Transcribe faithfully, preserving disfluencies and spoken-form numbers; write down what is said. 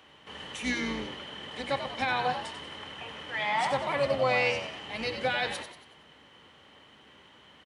to pick up a pallet, step out of the way, and it drives